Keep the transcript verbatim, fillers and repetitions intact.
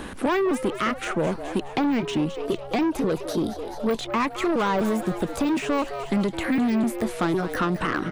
Form is the actual, the energy, the entelechy, which actualizes the potential and determines the final compound.